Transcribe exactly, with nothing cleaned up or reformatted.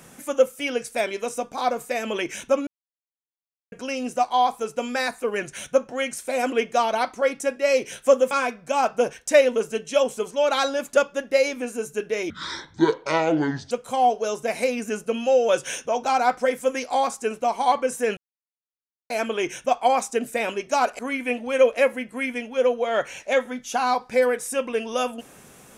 for the Felix family, the Zapata family, the Gleans, the Arthurs, the Matherins, the Briggs family, God. I pray today for the, my God, the Taylors, the Josephs. Lord, I lift up the Davises today. The Allens, the Caldwells, the Hayeses, the Moores. Oh, God, I pray for the Austins, the Harbisons family, the Austin family. God, grieving widow, every grieving widower, every child, parent, sibling, loved